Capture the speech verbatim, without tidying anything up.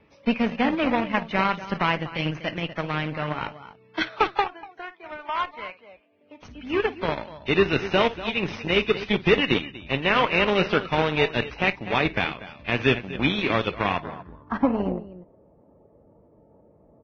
Because then they won't have jobs to buy the things that make the line go up. Oh, the circular logic. It's beautiful. It is a self-eating snake of stupidity, and now analysts are calling it a tech wipeout, as if we are the problem. I mean...